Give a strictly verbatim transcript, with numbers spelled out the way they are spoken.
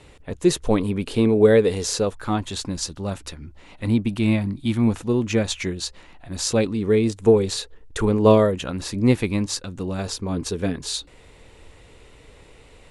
At this point, he became aware that his self-consciousness had left him, and he began, even with little gestures and a slightly raised voice, to enlarge on the significance of the last month's events.